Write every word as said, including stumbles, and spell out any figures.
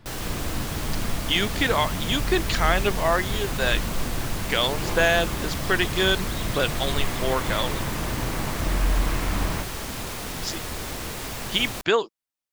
You could you could kind of argue that Gone's dad is pretty good, but only for Gone. See, he built